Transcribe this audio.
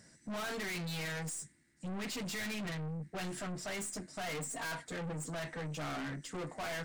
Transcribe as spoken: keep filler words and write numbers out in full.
Wandering years, in which a journeyman went from place to place after his lacquer jar to acquire